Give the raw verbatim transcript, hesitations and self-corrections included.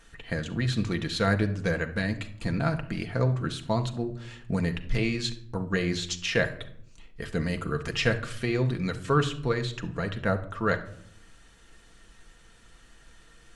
has recently decided that a bank cannot be held responsible when it pays a raised check if the maker of the check failed in the first place to write it out correctly.